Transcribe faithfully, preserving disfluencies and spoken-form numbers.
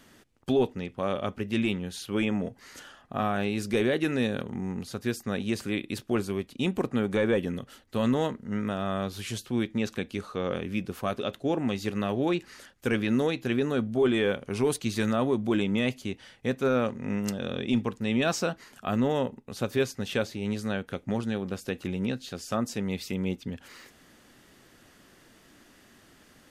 плотный по определению своему. А из говядины, соответственно, если использовать импортную говядину, то оно существует нескольких видов от корма: зерновой, травяной. Травяной более жесткий, зерновой более мягкий. Это импортное мясо. Оно, соответственно, сейчас я не знаю, как можно его достать или нет, сейчас с санкциями всеми этими.